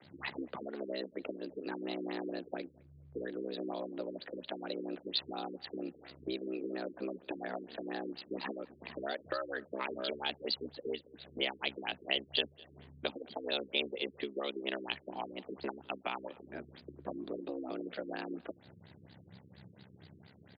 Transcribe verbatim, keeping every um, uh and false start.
Parlaré because in our name and it's like we're losing all of the West Coast Marines which spots and even you know some of the Iron fans we have a threat forward it's it's yeah I guess it's just the whole point of those games is to grow the international audience. It's not about it's probably baloney for them.